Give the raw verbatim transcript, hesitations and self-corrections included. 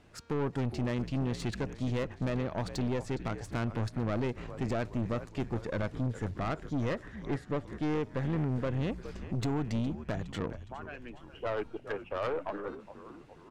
Expo twenty nineteen ने शिरकत की है। मैंने ऑस्ट्रेलिया से पाकिस्तान पहुंचने वाले तिजारती वफ्द के कुछ अरकान से बात की है। इस वफ्द के पहले मेंबर हैं जो डी पेट्रो।